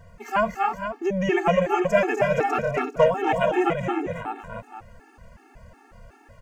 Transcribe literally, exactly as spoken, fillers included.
ครับครับครับยินดีเลยครับลงทุนแจ้งเดี๋ยวจะจัดโต๊ะให้เลยครับ